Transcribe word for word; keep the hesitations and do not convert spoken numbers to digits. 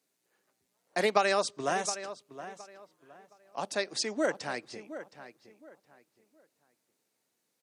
Anybody else blessed? Anybody else blessed? I'll tell you, see, we're a tag team.